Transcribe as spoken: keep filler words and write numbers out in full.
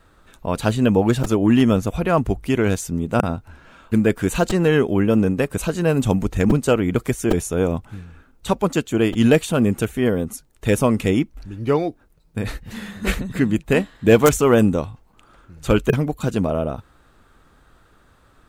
어, 자신의 머그샷을 올리면서 화려한 복귀를 했습니다. 근데 그 사진을 올렸는데 그 사진에는 전부 대문자로 이렇게 쓰여 있어요. 음. 첫 번째 줄에 election interference, 대선 개입. 민경욱. 네. 그 밑에 never surrender, 음. 절대 항복하지 말아라.